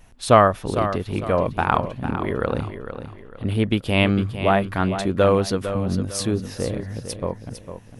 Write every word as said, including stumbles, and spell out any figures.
Sorrowfully did he go about, and wearily, and he became like unto those of whom the soothsayer had spoken.